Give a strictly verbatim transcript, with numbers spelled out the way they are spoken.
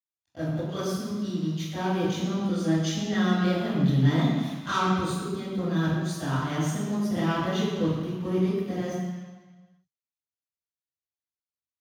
To klesnutí víčka, většinou to začíná během dne a postupně to narůstá. A já jsem moc ráda, že kortikoidy, které